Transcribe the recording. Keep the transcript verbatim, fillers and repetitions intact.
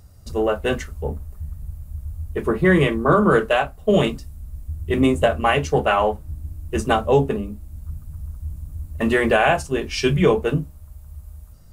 to the left ventricle. If we're hearing a murmur at that point, it means that mitral valve is not opening. And during diastole, it should be open.